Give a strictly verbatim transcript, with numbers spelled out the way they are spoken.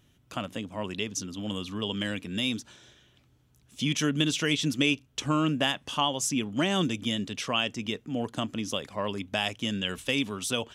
kind of think of Harley-Davidson as one of those real American names. Future administrations may turn that policy around again to try to get more companies like Harley back in their favor. So